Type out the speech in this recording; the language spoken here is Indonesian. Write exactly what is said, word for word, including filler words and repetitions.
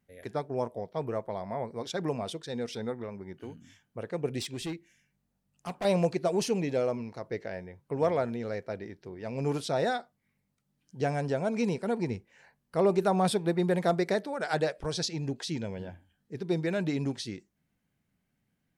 Iya. Kita keluar kota berapa lama? Waktu saya belum masuk, senior-senior bilang begitu. Hmm. Mereka berdiskusi apa yang mau kita usung di dalam K P K ini. Keluarlah nilai tadi itu. Yang menurut saya jangan-jangan gini, karena begini. Kalau kita masuk di pimpinan K P K itu ada ada proses induksi namanya. Itu pimpinan diinduksi.